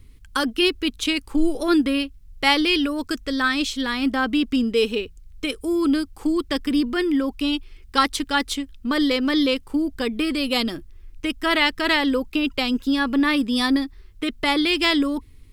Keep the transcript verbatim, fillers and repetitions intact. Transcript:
अग्गें पिच्छे खूह् होंदे पैह्‌ले लोक तलाएं शलाएं दा बी पींदे हे ते हून खूह् तकरीबन लोकें कच्छ कच्छ म्हल्ले म्हल्ले खूह् कड्ढे दे गै न ते घरै घरै लोकें टैंकियां बनाई दियां न ते पैह्‌ले गै लोक